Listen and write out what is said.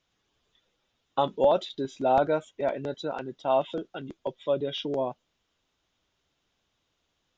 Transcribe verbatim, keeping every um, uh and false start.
Am Ort des Lagers erinnerte eine Tafel an die Opfer der Shoa.